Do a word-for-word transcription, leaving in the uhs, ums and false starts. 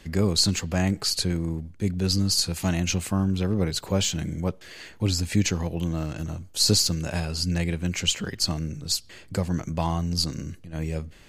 It goes central banks to big business to financial firms. Everybody's questioning what what does the future hold in a in a system that has negative interest rates on this government bonds, and you know you have